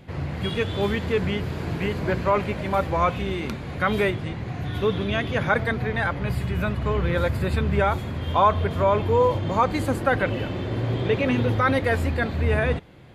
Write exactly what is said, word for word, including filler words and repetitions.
क्योंकि कोविड के बीच बीच पेट्रोल की कीमत बहुत ही कम गई थी, तो दुनिया की हर कंट्री ने अपने सिटीजन को रिलैक्सेशन दिया और पेट्रोल को बहुत ही सस्ता कर दिया। लेकिन हिंदुस्तान एक ऐसी कंट्री है